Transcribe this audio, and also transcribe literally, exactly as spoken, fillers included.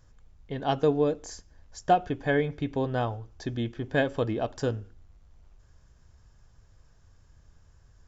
In other words, start preparing people now to be prepared for the upturn.